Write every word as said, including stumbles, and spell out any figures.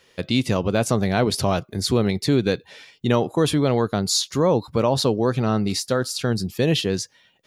detail, but that's something I was taught in swimming too, that, you know, of course we want to work on stroke, but also working on the starts, turns, and finishes.